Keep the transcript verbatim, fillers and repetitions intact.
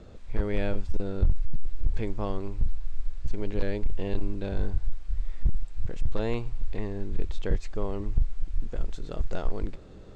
Here we have the ping pong Sigma Jag, and uh, press play, and it starts going, bounces off that one.